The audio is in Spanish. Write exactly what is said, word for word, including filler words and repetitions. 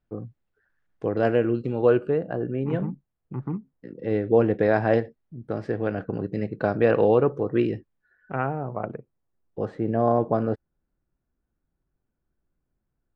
por darle el último golpe al Ujú, minion, ujú. eh, vos le pegás a él. Entonces, bueno, es como que tiene que cambiar oro por vida. Ah, vale. O si no, cuando